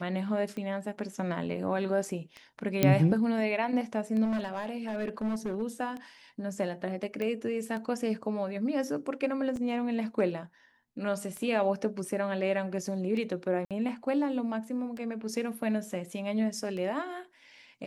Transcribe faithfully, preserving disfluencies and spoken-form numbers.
manejo de finanzas personales o algo así, porque ya después Ujú. uno de grande está haciendo malabares a ver cómo se usa, no sé, la tarjeta de crédito y esas cosas, y es como, Dios mío, ¿eso por qué no me lo enseñaron en la escuela? No sé si a vos te pusieron a leer aunque sea un librito, pero a mí en la escuela lo máximo que me pusieron fue, no sé, Cien años de soledad,